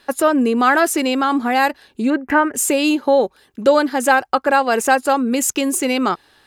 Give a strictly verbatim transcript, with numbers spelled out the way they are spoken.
ताचो निमाणो सिनेमा म्हळ्यार युद्धम सेई हो दोन हजार अकरा वर्साचो मिस्कीन सिनेमा.